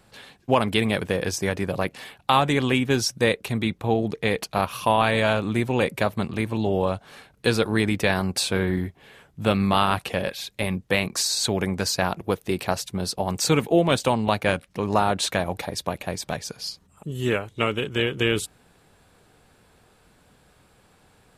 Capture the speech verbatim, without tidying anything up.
What I'm getting at with that is the idea that, like, are there levers that can be pulled at a higher level, at government level, or is it really down to the market and banks sorting this out with their customers on sort of almost on like a large-scale case-by-case basis? Yeah, no, there, there's